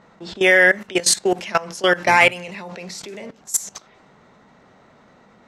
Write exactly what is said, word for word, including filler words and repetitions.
here, be a school counselor guiding and helping students?